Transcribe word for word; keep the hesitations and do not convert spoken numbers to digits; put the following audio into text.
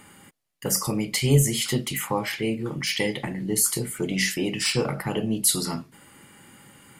Das Komitee sichtet die Vorschläge und stellt eine Liste für die Schwedische Akademie zusammen.